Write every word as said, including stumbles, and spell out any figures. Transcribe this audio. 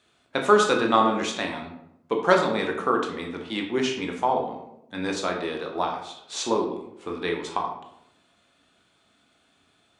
At first I did not understand, but presently it occurred to me that he had wished me to follow him, and this I did at last, slowly, for the day was hot.